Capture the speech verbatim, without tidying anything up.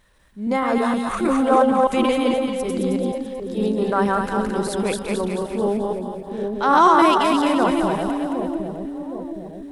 Now you cruel unfitting, you lie on top of script on the floor. I'll make you an offer.